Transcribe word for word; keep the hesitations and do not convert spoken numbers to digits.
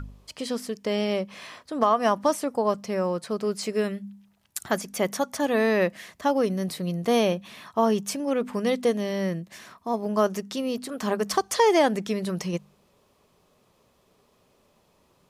시키셨을 때 좀 마음이 아팠을 것 같아요. 저도 지금 아직 제 첫 차를 타고 있는 중인데 아, 이 친구를 보낼 때는 아, 뭔가 느낌이 좀 다르고 첫 차에 대한 느낌이 좀 되게